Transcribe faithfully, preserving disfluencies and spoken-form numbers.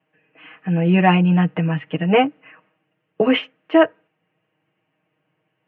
あの由来になってますけどね。おし茶